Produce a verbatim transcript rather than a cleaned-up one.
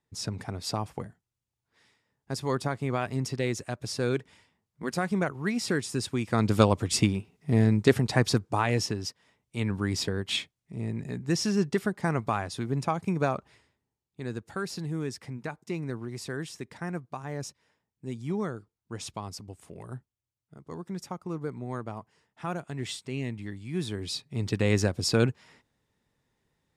some kind of software. That's what we're talking about in today's episode. We're talking about research this week on Developer Tea and different types of biases in research. And this is a different kind of bias. We've been talking about, you know, the person who is conducting the research, the kind of bias that you are responsible for. Uh, but we're going to talk a little bit more about how to understand your users in today's episode.